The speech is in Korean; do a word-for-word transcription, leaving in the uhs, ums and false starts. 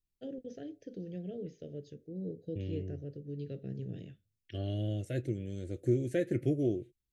따로 사이트도 운영을 하고 있어가지고 음, 거기에다가도 문의가 많이 와요. 아, 사이트를 운영해서 그 사이트를 보고